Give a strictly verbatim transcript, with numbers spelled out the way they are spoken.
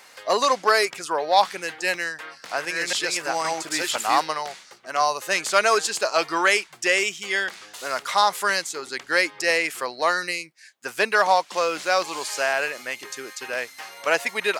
a little break because we're walking to dinner. I think it's just going to be phenomenal and all the things. So I know it's just a, a great day here in a conference. It was a great day for learning. The vendor hall closed. That was a little sad. I didn't make it to it today. But I think we did